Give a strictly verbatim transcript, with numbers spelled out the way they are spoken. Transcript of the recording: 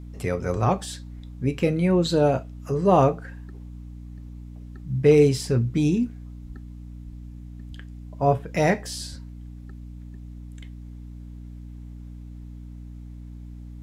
of the logs, we can use a, a log base b of x